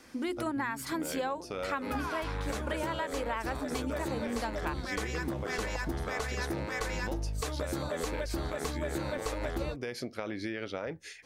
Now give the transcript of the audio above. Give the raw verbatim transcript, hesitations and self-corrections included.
ब्रिटना सानसेयाव थामनिफ्राय खेब्रैहालागै रागा जोंनायनि थाखाय मुंदांखा decentraliseren zijn.